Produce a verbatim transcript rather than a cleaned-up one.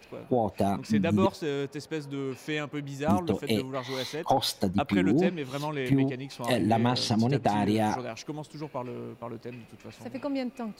quota donc c'est d'abord cette espèce de fait un peu bizarre, le fait de vouloir jouer à sept. Après le thème, et vraiment les mécaniques sont arrivées, la massa monetaria. Je commence toujours par le, par le thème de toute façon. Ça fait combien de temps que